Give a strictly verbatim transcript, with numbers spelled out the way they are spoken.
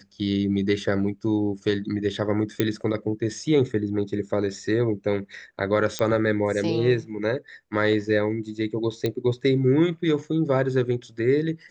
que me deixa muito fel- me deixava muito feliz quando acontecia. Infelizmente ele faleceu, então agora é só na memória Sim. mesmo, né? Mas é um D J que eu gos- sempre gostei muito e eu fui em vários eventos dele.